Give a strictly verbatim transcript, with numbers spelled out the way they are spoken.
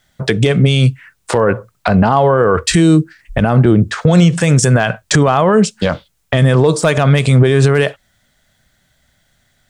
to get me for an hour or two, and I'm doing twenty things in that two hours. Yeah. And it looks like I'm making videos every day.